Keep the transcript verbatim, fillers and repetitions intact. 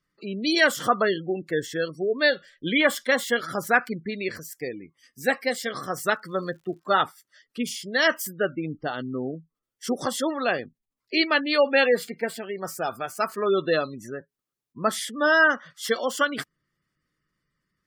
עם מי יש לך בארגון קשר? והוא אומר, לי יש קשר חזק עם פיני יחזקאלי. זה קשר חזק ומתוקף, כי שני הצדדים טענו שהוא חשוב להם. אם אני אומר יש לי קשר עם אסף, ואסף לא יודע מזה, משמע שאו שאני